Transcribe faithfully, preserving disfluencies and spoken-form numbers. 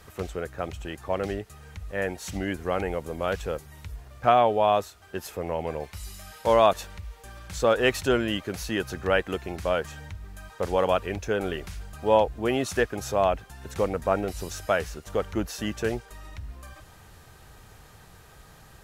difference when it comes to economy and smooth running of the motor. Power wise, it's phenomenal. Alright, so externally you can see it's a great looking boat, but what about internally? Well, when you step inside, it's got an abundance of space. It's got good seating.